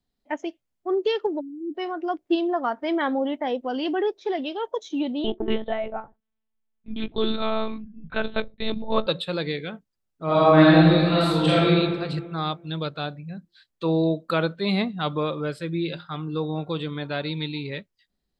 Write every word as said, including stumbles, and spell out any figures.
ऐसे ही उनके एक वॉल पे मतलब थीम लगाते हैं मेमोरी टाइप वाली, ये बड़ी अच्छी लगेगा, कुछ यूनिक मिल जाएगा। बिल्कुल अ, कर सकते हैं, बहुत अच्छा लगेगा। अ, मैंने तो इतना सोचा भी नहीं था जितना आपने बता दिया। तो करते हैं अब। वैसे भी हम लोगों को जिम्मेदारी मिली है,